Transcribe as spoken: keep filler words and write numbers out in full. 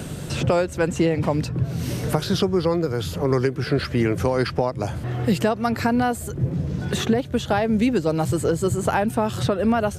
stolz, wenn es hier hinkommt. Was ist so Besonderes an Olympischen Spielen für euch Sportler? Ich glaube, man kann das schlecht beschreiben, wie besonders es ist. Es ist einfach schon immer das